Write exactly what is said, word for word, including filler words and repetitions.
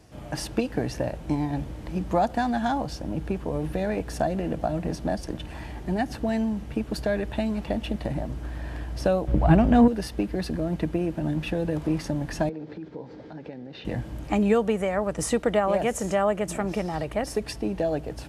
speakers that, and he brought down the house. I mean, people were very excited about his message. And that's when people started paying attention to him. So I don't know who the speakers are going to be, but I'm sure there'll be some exciting people again this year. And you'll be there with the superdelegates yes. and delegates yes. from Connecticut. sixty delegates